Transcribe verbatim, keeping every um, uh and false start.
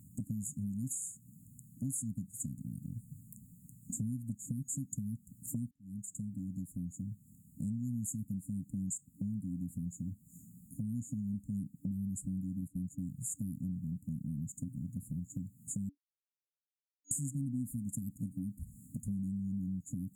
Because uh, let's, let's look at the front order. So we have the trucks at top, four points, two gravity function. Engine in second, four points, one gravity function. Coalition one point minus one gravity function. Scotland one point minus two gravity function. So this is going to be for the top of the group between England and truck.